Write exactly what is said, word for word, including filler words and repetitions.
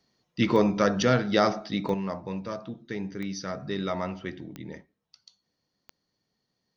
Di contagiar gli altri con una bontà tutta intrisa della mansuetudine.